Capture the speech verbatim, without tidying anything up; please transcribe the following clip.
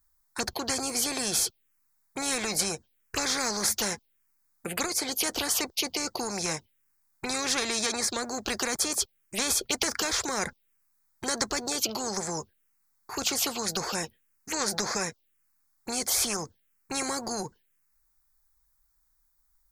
Откуда они взялись? Нелюди, пожалуйста. В грудь летят рассыпчатые комья. Неужели я не смогу прекратить весь этот кошмар? Надо поднять голову. Хочется воздуха, воздуха. Нет сил, не могу.